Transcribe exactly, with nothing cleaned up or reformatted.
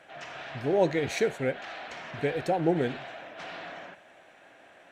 We're all getting shit for it. But at that moment,